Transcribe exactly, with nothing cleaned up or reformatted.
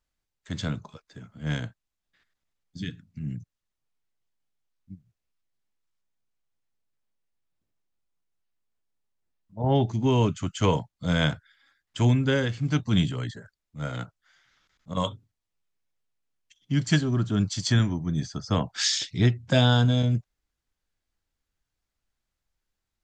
괜찮을 것 같아요. 예. 이제 음. 어, 그거 좋죠. 예. 좋은데 힘들 뿐이죠, 이제. 예. 어, 육체적으로 좀 지치는 부분이 있어서 일단은